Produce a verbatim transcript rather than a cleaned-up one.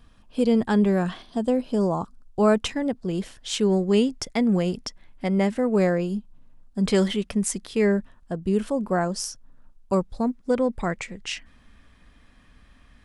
Hidden under a heather hillock or a turnip leaf, she will wait and wait and never weary until she can secure a beautiful grouse or plump little partridge.